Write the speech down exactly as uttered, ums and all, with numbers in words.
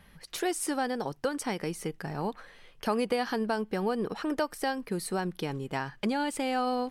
스트레스와는 어떤 차이가 있을까요? 경희대 한방병원 황덕상 교수와 함께합니다. 안녕하세요.